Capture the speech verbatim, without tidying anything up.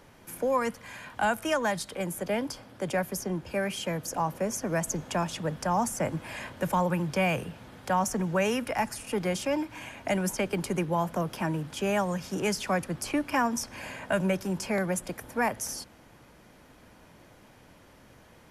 Fourth of the alleged incident, the Jefferson Parish Sheriff's Office arrested Joshua Dawson the following day. Dawson waived extradition and was taken to the Walthall County Jail. He is charged with two counts of making terroristic threats